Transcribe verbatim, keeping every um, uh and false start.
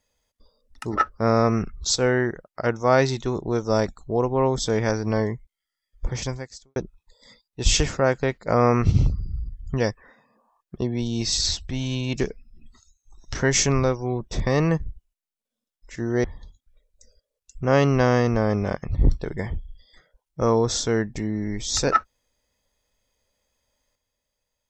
Ooh, um, so I advise you do it with like water bottle, so it has no potion effects to it. Just shift right click, um, yeah, maybe speed, potion level ten, duration nine nine nine nine, there we go. I'll also do set